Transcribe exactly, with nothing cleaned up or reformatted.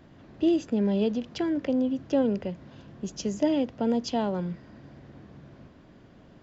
Песня моя девчонка не витенька исчезает по началам.